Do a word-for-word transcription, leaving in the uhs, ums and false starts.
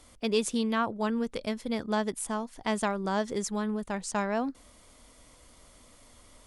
And is he not one with the infinite love itself, as our love is one with our sorrow?